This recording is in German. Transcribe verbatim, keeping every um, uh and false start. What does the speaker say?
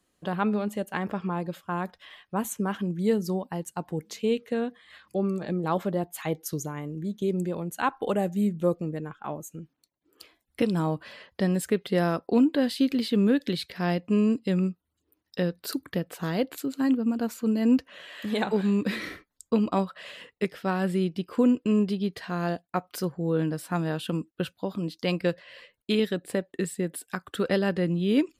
Da haben wir uns jetzt einfach mal gefragt, was machen wir so als Apotheke, um im Laufe der Zeit zu sein? Wie geben wir uns ab oder wie wirken wir nach außen? Genau, denn es gibt ja unterschiedliche Möglichkeiten, im äh, Zug der Zeit zu sein, wenn man das so nennt, ja. um, um auch äh, quasi die Kunden digital abzuholen. Das haben wir ja schon besprochen. Ich denke, E-Rezept ist jetzt aktueller denn je.